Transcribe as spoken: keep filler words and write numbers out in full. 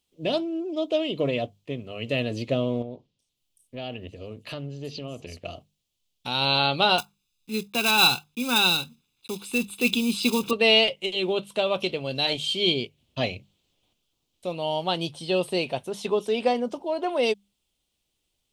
何のためにこれやってんのみたいな時間があるんですよ。感じてしまうというか。あー、まあ、言ったら、今、直接的に仕事で英語を使うわけでもないし、はい。その、まあ日常生活、仕事以外のところでも英語